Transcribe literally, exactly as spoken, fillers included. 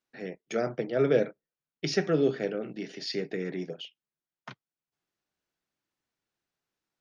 eh, Joan Peñalver y se produjeron diecisiete heridos.